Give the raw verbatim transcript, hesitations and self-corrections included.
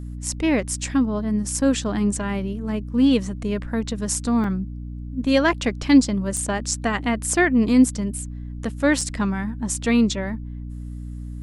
Spirits trembled in the social anxiety like leaves at the approach of a storm. The electric tension was such that at certain instants, the first comer, a stranger,